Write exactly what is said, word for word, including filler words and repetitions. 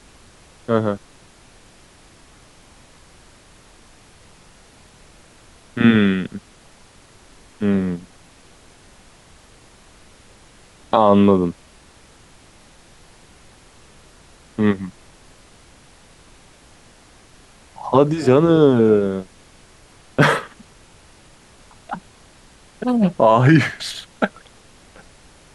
Hı hı. Hımm. Hımm. Anladım. Hı hı. Hadi canım. Hayır.